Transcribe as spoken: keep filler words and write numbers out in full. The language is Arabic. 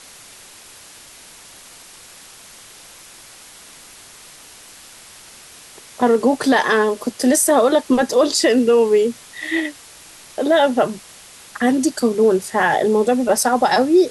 ارجوك لا، كنت لسه هقولك ما تقولش اندومي. لا ب- عندي قولون، فالموضوع بيبقى صعب قوي.